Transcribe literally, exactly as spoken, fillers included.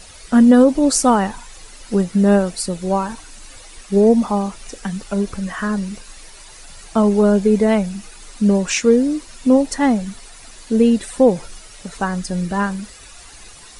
A noble sire, with nerves of wire, warm heart and open hand, a worthy dame, nor shrew nor tame, lead forth the phantom band.